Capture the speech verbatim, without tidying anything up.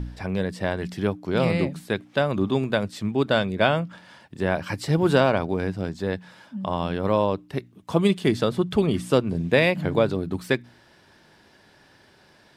작년에 제안을 드렸고요. 예. 녹색당, 노동당, 진보당이랑 이제 같이 해보자라고 해서 이제 음. 어, 여러 테, 커뮤니케이션 소통이 있었는데 음. 결과적으로 녹색